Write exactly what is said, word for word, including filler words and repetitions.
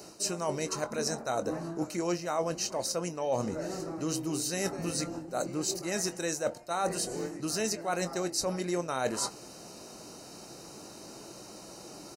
nacionalmente representada, o que hoje há uma distorção enorme. Dos, duzentos, dos quinhentos e treze deputados, duzentos e quarenta e oito são milionários.